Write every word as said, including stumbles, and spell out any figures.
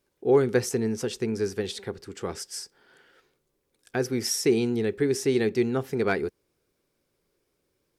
or investing in such things as venture capital trusts. As we've seen, you know, previously, you know, do nothing about your